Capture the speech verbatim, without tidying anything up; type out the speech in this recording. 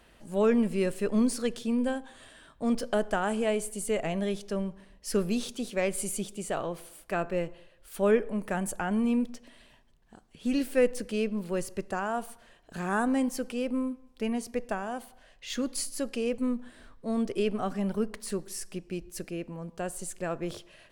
wollen wir für unsere Kinder. Und äh, daher ist diese Einrichtung so wichtig, weil sie sich dieser Aufgabe voll und ganz annimmt, Hilfe zu geben, wo es bedarf, Rahmen zu geben, den es bedarf, Schutz zu geben und eben auch ein Rückzugsgebiet zu geben. Und das ist, glaube ich,